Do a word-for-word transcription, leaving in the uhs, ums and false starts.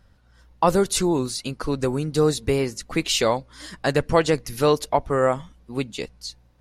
Other tools include the Windows-based QuickShow and the Project Volt Opera widget.